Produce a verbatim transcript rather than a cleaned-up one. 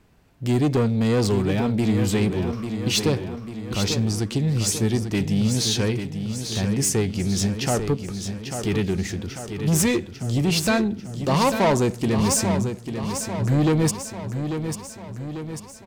Geri dönmeye zorlayan bir yüzey bulur. İşte karşımızdakinin hisleri dediğimiz şey kendi sevgimizin çarpıp geri dönüşüdür. Bizi gidişten daha fazla etkilemesini, büyülemesi, büyülemesi, büyülemesi